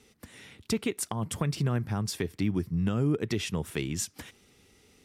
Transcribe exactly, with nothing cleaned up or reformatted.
Tickets are twenty-nine pounds fifty with no additional fees.